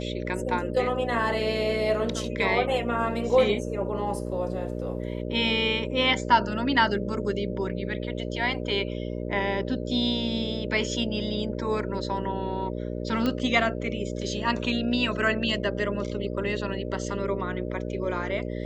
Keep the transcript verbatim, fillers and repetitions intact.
conosci il Sentito cantante? nominare Ok, Ronciglione, ma Mengoni sì. sì, lo conosco, certo. E, e è stato nominato il Borgo dei Borghi perché oggettivamente eh, tutti i paesini lì intorno sono, sono tutti caratteristici, anche il mio, però il mio è davvero molto piccolo, io sono di Bassano Romano in particolare.